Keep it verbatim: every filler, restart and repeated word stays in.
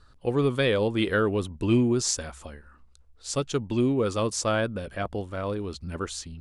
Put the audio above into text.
Over the vale the air was blue as sapphire, such a blue as outside that Apple Valley was never seen.